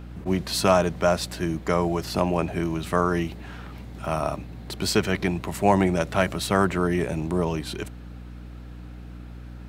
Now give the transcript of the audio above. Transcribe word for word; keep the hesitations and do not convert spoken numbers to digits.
We decided best to go with someone who was very uh, specific in performing that type of surgery, and really, if